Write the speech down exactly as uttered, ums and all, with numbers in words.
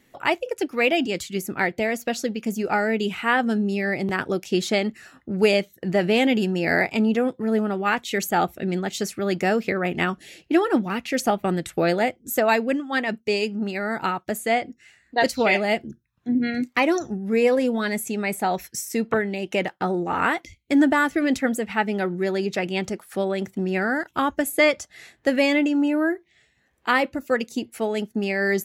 I think it's a great idea to do some art there, especially because you already have a mirror in that location with the vanity mirror, and you don't really want to watch yourself. I mean, let's just really go here right now. You don't want to watch yourself on the toilet. So I wouldn't want a big mirror opposite That's the toilet. Mm-hmm. I don't really want to see myself super naked a lot in the bathroom in terms of having a really gigantic full-length mirror opposite the vanity mirror. I prefer to keep full-length mirrors